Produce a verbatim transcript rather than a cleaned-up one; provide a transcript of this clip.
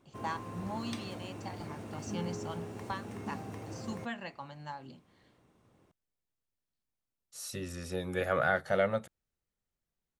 Está muy bien hecha, las actuaciones son fantásticas, súper recomendable. Sí, sí, sí, déjame, acá la nota.